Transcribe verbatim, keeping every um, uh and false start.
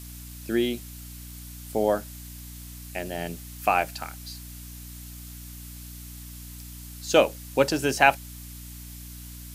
three, four, and then five times. So what does this have